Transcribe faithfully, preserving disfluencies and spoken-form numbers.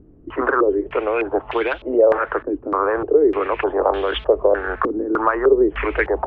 Siempre lo he visto, ¿no?, desde fuera, y ahora toca estar adentro y bueno, pues llevando esto con, con el mayor disfrute que